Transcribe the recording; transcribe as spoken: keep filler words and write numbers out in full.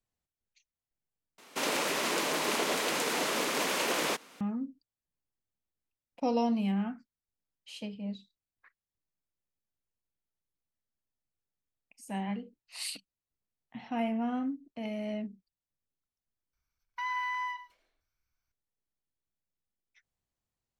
Polonya şehir. Güzel. Hayvan e,